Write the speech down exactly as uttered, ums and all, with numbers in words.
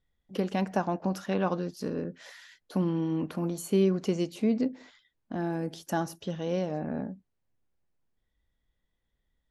Quelqu'un que tu as rencontré lors de te, ton, ton lycée ou tes études, euh, qui t'a inspiré euh...